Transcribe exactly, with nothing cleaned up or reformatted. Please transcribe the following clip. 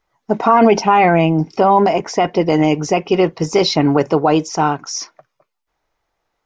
Upon retiring, Thome accepted an executive position with the White Sox.